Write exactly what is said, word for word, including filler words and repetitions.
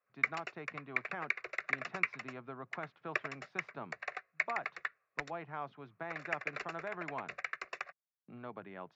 did not take into account the intensity of the request filtering system. But the White House was banged up in front of everyone. Nobody else